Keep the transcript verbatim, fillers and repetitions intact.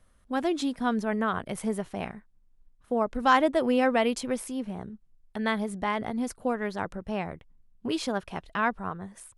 Whether G comes or not is his affair. For, provided that we are ready to receive him, and that his bed and his quarters are prepared, we shall have kept our promise.